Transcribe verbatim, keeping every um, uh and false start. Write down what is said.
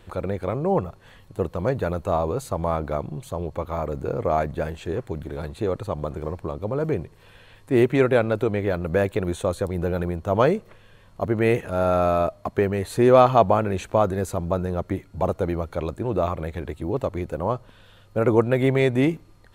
කරණය කරන්න ඕන. ඒතකොට තමයි ජනතාව සමාගම් සමුපකාරද රාජ්‍යාංශය පුද්ගලිකාංශය වට සම්බන්ධ කරන්න පුළුවන්කම ලැබෙන්නේ. ඉතින් ඒ පියවරට යන්න නැතුව මේක යන්න බෑ කියන විශ්වාසය අපි ඉඳගනිමින් තමයි අපි මේ අපේ මේ සේවා හා භාණ්ඩ නිෂ්පාදනය සම්බන්ධයෙන් අපි බරතැබීමක් කරලා තියෙන උදාහරණයකට කිව්වොත් අපි හිතනවා මෙරට ගොඩනැගීමේදී